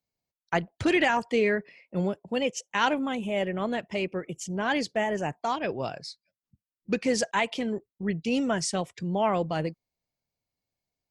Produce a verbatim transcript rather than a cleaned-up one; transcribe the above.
I put it out there, and when, when it's out of my head and on that paper, it's not as bad as I thought it was, because I can redeem myself tomorrow by the